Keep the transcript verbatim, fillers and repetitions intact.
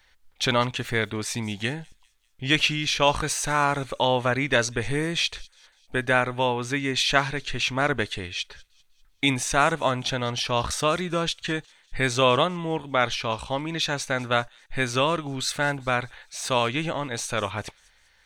چنان که فردوسی میگه یکی شاخ سرو آورید از بهشت، به دروازه شهر کشمر بکشت. این سرو آنچنان شاخساری داشت که هزاران مرغ بر شاخها می نشستند و هزار گوسفند بر سایه آن استراحت.